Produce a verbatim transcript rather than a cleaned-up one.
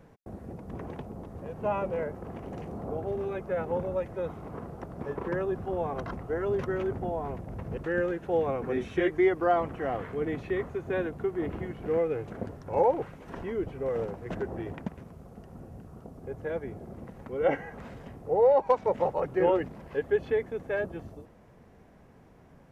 It's on there. Don't hold it like that. Hold it like this. And barely pull on him. Barely, barely pull on him. Barely pull on him. When it he should shakes, be a brown trout. When he shakes his head, it could be a huge northern. Oh, huge northern. It could be. It's heavy. Whatever. Oh, dude. Don't, if it shakes its head, just